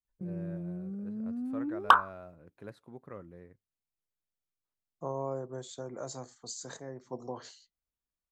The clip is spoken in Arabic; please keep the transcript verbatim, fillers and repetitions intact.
آه، هتتفرج على الكلاسيكو بكرة ولا ايه؟ اه يا باشا، للأسف بس خايف والله.